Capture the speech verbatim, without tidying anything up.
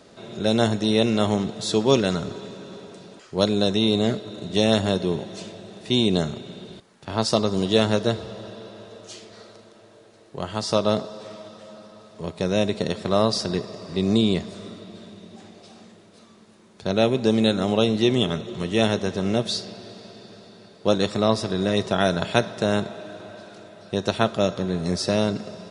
لنهدينهم سبلنا والذين جاهدوا فينا، فحصلت مجاهدة وحصل وكذلك إخلاص للنية، فلا بد من الأمرين جميعا، مجاهدة النفس والإخلاص لله تعالى، حتى يتحقق للإنسان